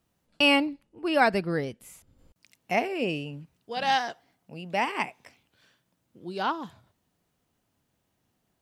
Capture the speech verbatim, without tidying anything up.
And we are the Grits. Hey. What up? We back. We are.